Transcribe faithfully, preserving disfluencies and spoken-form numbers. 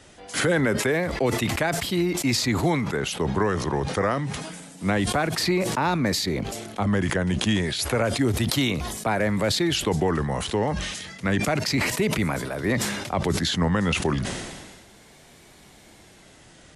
Φαίνεται ότι κάποιοι εισηγούνται στον πρόεδρο Τραμπ να υπάρξει άμεση αμερικανική στρατιωτική παρέμβαση στον πόλεμο αυτό, να υπάρξει χτύπημα δηλαδή από τις Ηνωμένες Πολιτείες.